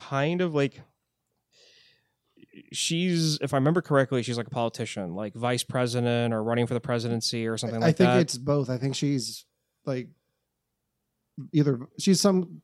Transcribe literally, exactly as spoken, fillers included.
kind of like, she's, if I remember correctly, she's like a politician, like vice president or running for the presidency or something I, like that. I think it's both. I think she's like either she's some